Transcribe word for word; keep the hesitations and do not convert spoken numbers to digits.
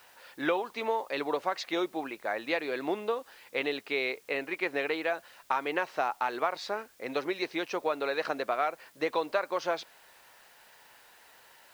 Lo último, el burofax que hoy publica el diario El Mundo, en el que Enríquez Negreira amenaza al Barça en dos mil dieciocho, cuando le dejan de pagar, de contar cosas